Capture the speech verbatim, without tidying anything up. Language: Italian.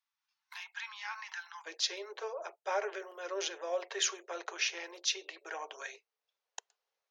Nei primi anni del Novecento apparve numerose volte sui palcoscenici di Broadway.